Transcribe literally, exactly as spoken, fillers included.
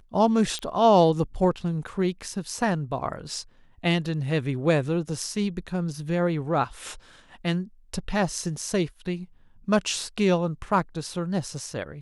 Almost all the Portland creeks have sandbars, and in heavy weather the sea becomes very rough, and to pass in safety much skill and practice are necessary.